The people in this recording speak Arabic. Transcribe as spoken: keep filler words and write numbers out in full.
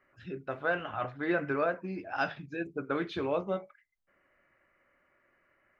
انت فعلا حرفيا دلوقتي عامل زي السندوتش الوسط.